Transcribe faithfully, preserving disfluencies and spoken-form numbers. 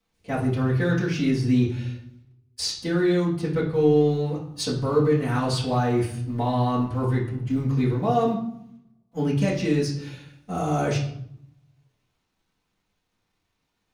Kathleen Turner character, she is the stereotypical suburban housewife, mom, perfect June Cleaver mom. Only catch is, uh,